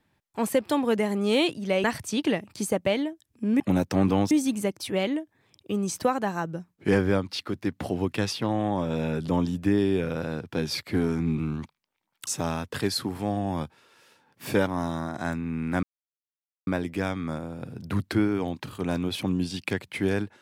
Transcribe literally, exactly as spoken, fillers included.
En septembre dernier, il a un article qui s'appelle « On a tendance Musiques actuelles, une histoire d'arabe ». Il y avait un petit côté provocation euh, dans l'idée euh, parce que euh, ça a très souvent euh, faire un, un amalgame euh, douteux entre la notion de musique actuelle